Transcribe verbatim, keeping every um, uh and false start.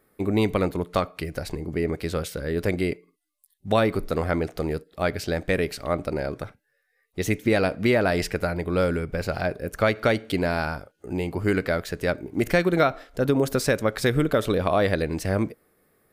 niin, kuin niin paljon tullut takkiin tässä niin kuin viime kisoissa ja jotenkin vaikuttanut Hamilton jo aika silleen periksi antaneelta. Ja sitten vielä, vielä isketään niin kuin löylyyn pesään, että et kaikki, kaikki nämä niin kuin hylkäykset, ja mitkä ei kuitenkaan, täytyy muistaa se, että vaikka se hylkäys oli ihan aiheellinen, niin sehän